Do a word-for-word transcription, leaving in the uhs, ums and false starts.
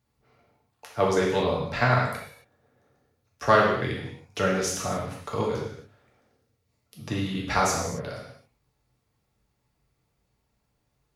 I was able to unpack privately during this time of COVID the passing of my dad.